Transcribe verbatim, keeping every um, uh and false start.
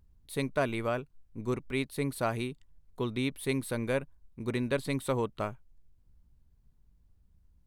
Singh Dhaliwal, Gurpreet Singh Sahi, Kuldeep Singh Sangar, Gurinder Singh Sahota.